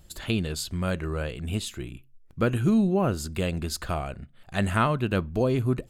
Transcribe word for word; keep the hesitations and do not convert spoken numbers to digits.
heinous murderer in history. But who was Genghis Khan, and how did a boyhood